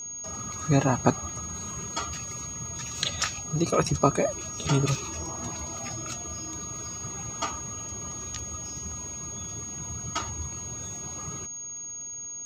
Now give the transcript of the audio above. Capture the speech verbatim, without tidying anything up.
biar rapat. Nanti kalau dipakai gini bro,